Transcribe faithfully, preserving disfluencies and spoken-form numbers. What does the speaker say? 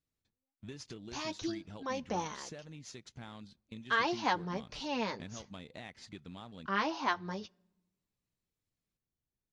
This delicious Packing treat helped my me drop bag. seventy-six pounds in just a I few have my months, pants. And helped my ex get the modeling. I have my